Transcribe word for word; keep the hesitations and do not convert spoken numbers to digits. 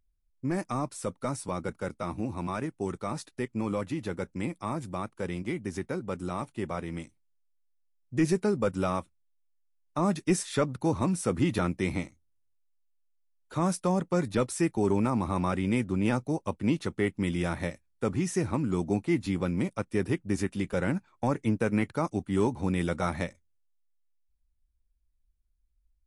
मैं आप सबका स्वागत करता हूं हमारे पॉडकास्ट टेक्नोलॉजी जगत में। आज बात करेंगे डिजिटल बदलाव के बारे में। डिजिटल बदलाव, आज इस शब्द को हम सभी जानते हैं, खासतौर पर जब से कोरोना महामारी ने दुनिया को अपनी चपेट में लिया है, तभी से हम लोगों के जीवन में अत्यधिक डिजिटलीकरण और इंटरनेट का उपयोग होने लगा है।